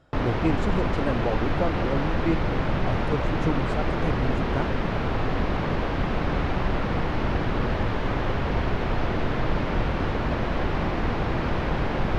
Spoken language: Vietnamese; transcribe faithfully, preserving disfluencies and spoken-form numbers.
Đầu tiên xuất hiện trên đàn bò bốn con của ông Nguyễn Biên ở thôn Phú Trung, xã Phước Thành, huyện Phú Cát.